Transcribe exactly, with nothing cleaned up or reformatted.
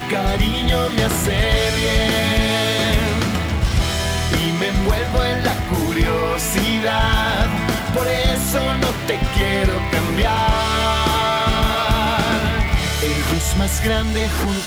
Cariño me hace bien y me envuelvo en la curiosidad, por eso no te quiero cambiar. El bus más grande junto